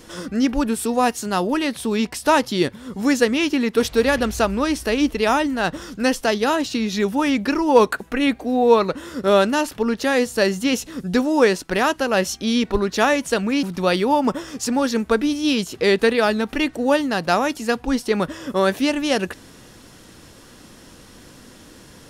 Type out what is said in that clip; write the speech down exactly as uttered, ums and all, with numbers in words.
Не буду суваться на улицу. И, кстати, вы заметили то, что рядом со мной стоит реально настоящий живой игрок? Прикол. Э, нас, получается, здесь двое спряталось. И, получается, мы вдвоем сможем победить. Это реально прикольно. Давайте запустим э, фейерверк.